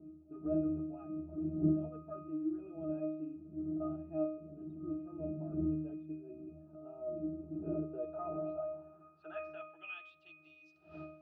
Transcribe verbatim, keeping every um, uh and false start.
the red or the black part. So the only part that you really want to actually uh, have in the screw terminal part is actually the, um, the, the copper side. So next up, we're going to actually take these